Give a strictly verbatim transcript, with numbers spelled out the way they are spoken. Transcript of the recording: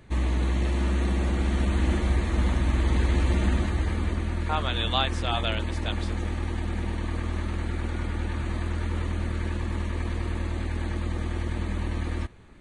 How many lights are there in this damn city?